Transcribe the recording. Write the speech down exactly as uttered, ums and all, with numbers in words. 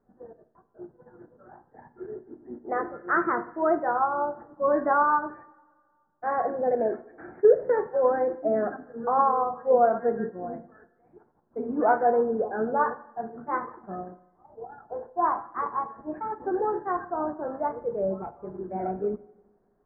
Now, I have four dogs, four dogs. I'm going to make two surfboards and all four boogie boards. So you are going to need a lot of craft clothes. In fact, I actually have some more craft clothes from yesterday's activity that I did